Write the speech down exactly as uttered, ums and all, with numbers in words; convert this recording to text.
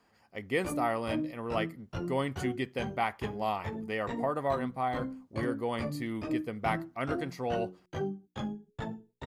against Ireland, and we're like going to get them back in line. They are part of our empire. We are going to get them back under control.